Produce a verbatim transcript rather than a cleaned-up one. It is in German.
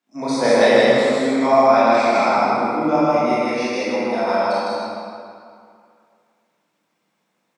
Muss der Ältestessyrer einer starken und unabhängigen Stellung erhalten.